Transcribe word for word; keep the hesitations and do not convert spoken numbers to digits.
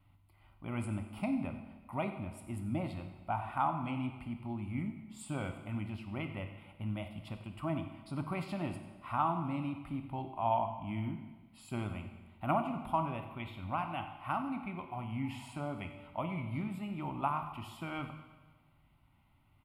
Whereas in the kingdom, greatness is measured by how many people you serve. And we just read that in Matthew chapter twenty. So the question is, how many people are you serving? And I want you to ponder that question right now. How many people are you serving? Are you using your life to serve